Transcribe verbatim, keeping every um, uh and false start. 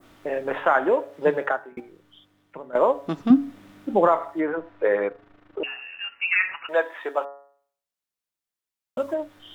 ε, μεσάλιο, δεν είναι κάτι τρομερό. Mm-hmm. Υπογράφει ε, μια της